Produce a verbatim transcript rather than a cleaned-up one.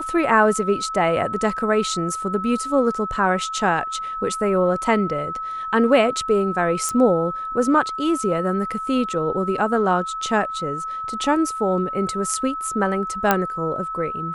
three hours of each day at the decorations for the beautiful little parish church which they all attended, and which, being very small, was much easier than the cathedral or the other large churches to transform into a sweet-smelling tabernacle of green.